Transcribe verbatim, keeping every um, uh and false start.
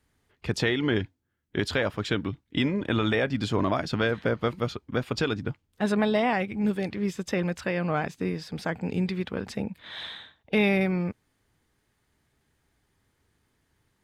kan tale med øh, træer for eksempel inden, eller lærer de det så undervejs? Og hvad, hvad, hvad, hvad, hvad fortæller de der? Altså man lærer ikke nødvendigvis at tale med træer undervejs. Det er som sagt en individuel ting. Øhm